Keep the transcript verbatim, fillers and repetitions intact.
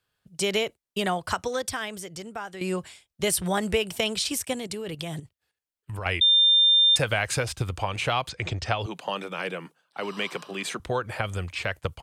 did it, you know, a couple of times. It didn't bother you. This one big thing, she's going to do it again. Right. Have access to the pawn shops and can tell who pawned an item. I would make a police report and have them check the